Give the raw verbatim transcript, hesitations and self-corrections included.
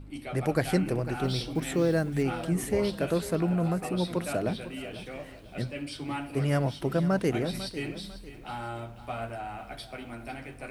de poca gente, ponte tú, mis cursos eran de quince catorce alumnos máximo por sala. En- Teníamos pocas materias